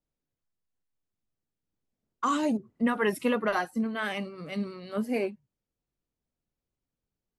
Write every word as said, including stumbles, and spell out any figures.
Ay, no, pero es que lo probaste en una, en, en, no sé.